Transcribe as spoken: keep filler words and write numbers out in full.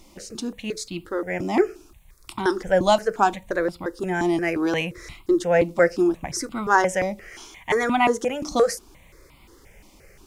into a PhD program there because um, I loved the project that I was working on, and I really enjoyed working with my supervisor. And then when I was getting close